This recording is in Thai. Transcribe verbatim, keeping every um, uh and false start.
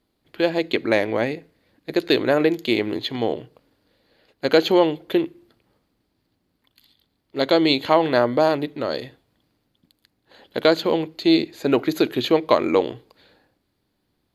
เพื่อให้เก็บแรงไว้แล้วก็ตื่นมานั่งเล่นเกมหนึ่งชั่วโมงแล้วก็ช่วงขึ้นแล้วก็มีเข้าห้องน้ำบ้างนิดหน่อยแล้วก็ช่วงที่สนุกที่สุดคือช่วงก่อนลง